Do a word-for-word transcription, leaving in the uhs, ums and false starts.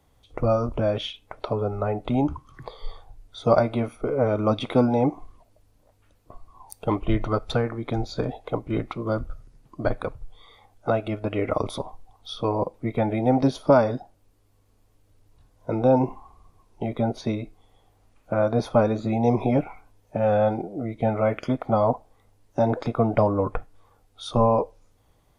twelve dash two thousand nineteen. So I give a logical name, complete website, we can say complete web backup, and I give the date also. So we can rename this file, and then you can see uh, this file is renamed here, and we can right click now and click on download. So